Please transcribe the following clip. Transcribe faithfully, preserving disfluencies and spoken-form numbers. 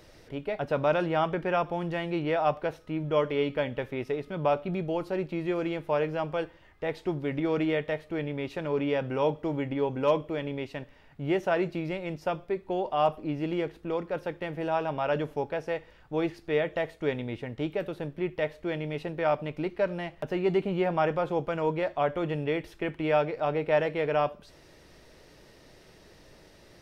ठीक है। अच्छा बहरहाल यहाँ पे फिर आप पहुंच जाएंगे, ये आपका स्टीव डॉट ए आई का इंटरफेस है। इसमें बाकी भी बहुत सारी चीज़ें हो रही हैं, for example text to video हो रही है, टेक्स्ट टू एनिमेशन हो रही है, blog to video, blog to animation, ये सारी चीज़ें, इन सब पे को आप इजीली एक्सप्लोर कर सकते हैं। फिलहाल हमारा जो फोकस है वो इस पे है टेक्स्ट टू एनिमेशन, ठीक है। तो सिंपली टेक्स्ट टू एनिमेशन पे आपने क्लिक करना है। अच्छा ये देखें, ये हमारे पास ओपन हो गया ऑटो जनरेट स्क्रिप्ट। ये आगे आगे कह रहा है कि अगर आप